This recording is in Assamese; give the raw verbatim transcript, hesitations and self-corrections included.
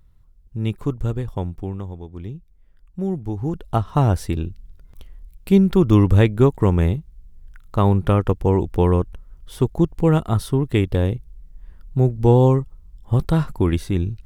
নিখুঁতভাৱে সম্পূৰ্ণ হ'ব বুলি মোৰ বহুত আশা আছিল, কিন্তু দুৰ্ভাগ্যক্ৰমে কাউণ্টাৰটপৰ ওপৰত চকুত পৰা আঁচোৰকেইটাই মোক বৰ হতাশ কৰিছিল।